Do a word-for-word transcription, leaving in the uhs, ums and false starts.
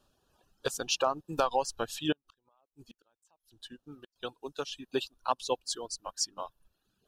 Es entstanden daraus bei vielen Primaten die drei Zapfentypen mit ihren unterschiedlichen Absorptionsmaxima.